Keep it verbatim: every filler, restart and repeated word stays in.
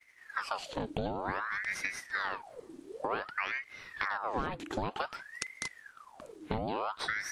This is the blue one, this is the red one, and right click it, and you choose